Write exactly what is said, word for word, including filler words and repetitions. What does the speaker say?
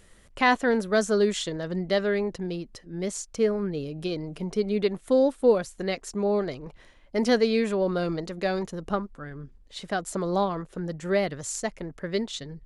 Catherine's resolution of endeavoring to meet Miss Tilney again continued in full force the next morning, until the usual moment of going to the pump room. She felt some alarm from the dread of a second prevention.